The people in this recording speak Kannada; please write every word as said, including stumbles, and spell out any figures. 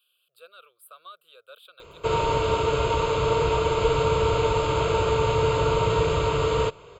ಜನರು ಸಮಾಧಿಯ ದರ್ಶನಕ್ಕೆ